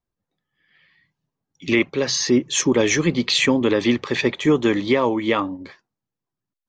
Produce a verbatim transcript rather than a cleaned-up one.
Il est placé sous la juridiction de la ville-préfecture de Liaoyang.